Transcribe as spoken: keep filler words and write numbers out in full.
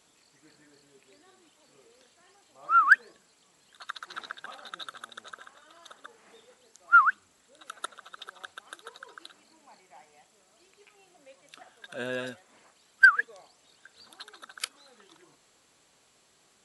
야야야.